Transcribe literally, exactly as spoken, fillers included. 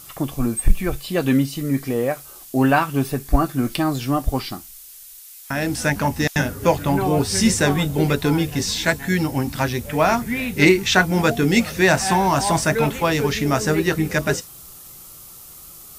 contre le futur tir de missiles nucléaires au large de cette pointe le quinze juin prochain. La M cinquante et un porte en gros six à huit bombes atomiques et chacune ont une trajectoire et chaque bombe atomique fait à cent à cent cinquante fois Hiroshima. Ça veut dire une capacité